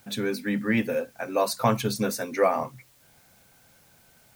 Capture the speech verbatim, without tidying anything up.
to his rebreather and lost consciousness and drowned.